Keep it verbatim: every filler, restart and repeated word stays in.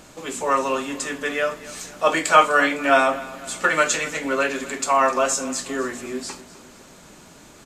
Before a little YouTube video, I'll be covering uh, pretty much anything related to guitar lessons, gear reviews.